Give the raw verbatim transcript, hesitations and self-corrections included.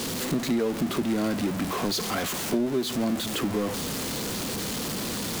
definitely open to the idea because I've always wanted to work